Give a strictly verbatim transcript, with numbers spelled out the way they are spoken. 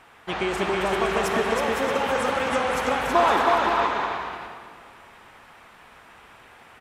Если бы у вас попасть в удары за пределы штрафной.